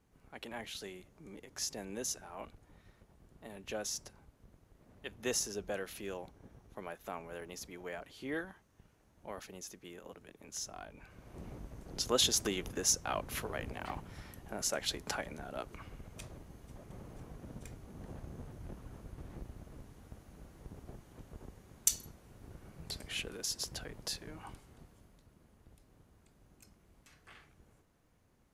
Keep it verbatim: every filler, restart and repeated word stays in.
I can actually extend this out and adjust if this is a better feel for my thumb, whether it needs to be way out here or if it needs to be a little bit inside. So let's just leave this out for right now, and let's actually tighten that up. Let's make sure this is tight too.